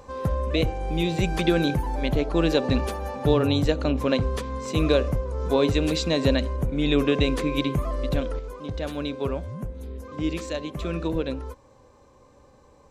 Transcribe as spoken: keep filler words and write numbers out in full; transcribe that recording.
बे music भिडिअनि मेथाइखौ रोजाबदों बर'नि जाखांफुनाय सिंगार बयजोंबो सिनायजानाय मिलौदो देंखोगिरि बिथां नितामणि बर'। लिरिक्स आरो ट्युनखौ होदों